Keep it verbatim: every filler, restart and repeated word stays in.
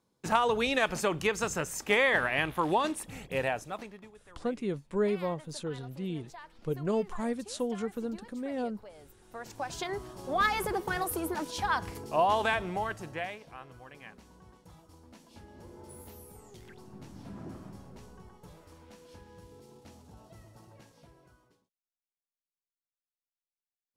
This Halloween episode gives us a scare, and for once, it has nothing to do with their... Plenty of brave officers indeed, but no private soldier for them to command. First question, why is it the final season of Chuck? All that and more today on The Morning Animal.